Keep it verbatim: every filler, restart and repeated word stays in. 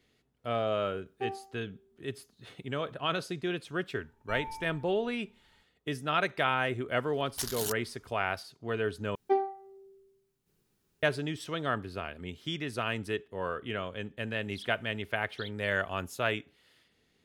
Uh, it's the it's you know what? Honestly, dude, it's Richard, right? Stamboli is not a guy who ever wants to go race a class where there's no. He has a new swing arm design. I mean, he designs it, or you know, and and then he's got manufacturing there on site.